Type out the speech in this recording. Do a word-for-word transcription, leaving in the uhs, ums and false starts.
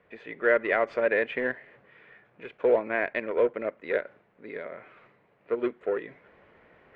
So you grab the outside edge here, just pull on that, and it'll open up the uh, the uh, the loop for you.